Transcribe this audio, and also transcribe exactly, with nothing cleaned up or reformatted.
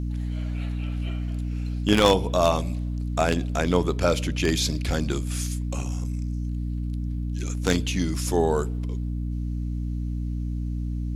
You know, um, I I know that Pastor Jason kind of um, thanked you for